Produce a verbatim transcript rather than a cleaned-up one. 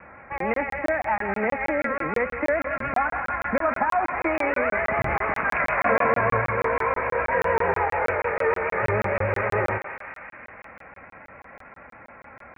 Mister and Missus Richard Buck Filipowski.